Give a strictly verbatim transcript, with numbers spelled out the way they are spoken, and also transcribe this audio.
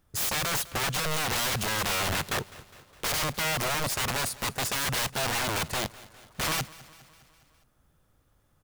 સરસ ભોજનની રાહ જોઈ રહ્યો હતો, પરંતુ રૂમ સર્વિસ પ્રતિસાદ આપી રહી નથી અને